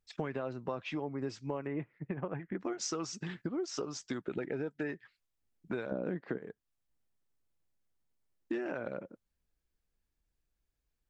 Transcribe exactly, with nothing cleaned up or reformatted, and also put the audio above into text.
it's twenty thousand bucks. You owe me this money. You know, like people are so people are so stupid. Like as if they, yeah, they're crazy. Yeah,